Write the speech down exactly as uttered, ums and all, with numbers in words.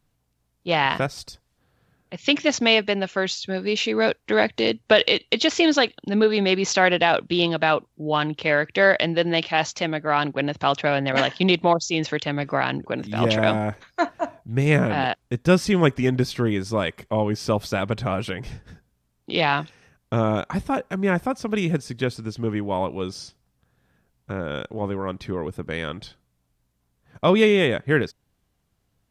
Yeah. Fest. I think this may have been the first movie she wrote, directed, but it, it just seems like the movie maybe started out being about one character, and then they cast Tim McGraw and Gwyneth Paltrow, and they were like, you need more scenes for Tim McGraw and Gwyneth Paltrow. Yeah. Man, uh, it does seem like the industry is like always self-sabotaging. Yeah. Uh, I thought, I mean, I thought somebody had suggested this movie while it was, uh, while they were on tour with a band. Oh, yeah, yeah, yeah. Here it is.